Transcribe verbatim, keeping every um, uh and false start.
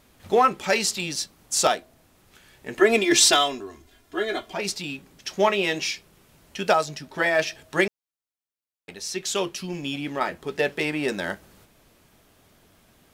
Go on Paiste site and bring in your sound room. Bring in a Paiste twenty inch two thousand two Crash. Bring in a six oh two medium ride. Put that baby in there.